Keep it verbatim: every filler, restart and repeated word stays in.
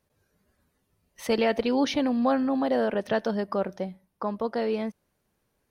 Se le atribuyen un buen número de retratos de corte, con poca evidencia documental.